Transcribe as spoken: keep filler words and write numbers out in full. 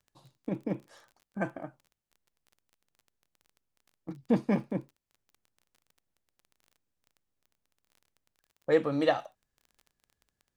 Oye, pues mira,